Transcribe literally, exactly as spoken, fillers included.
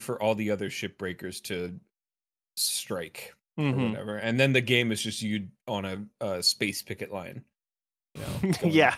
for all the other shipbreakers to strike mm-hmm. or whatever, and then the game is just you on a, a space picket line. You know, going, yeah,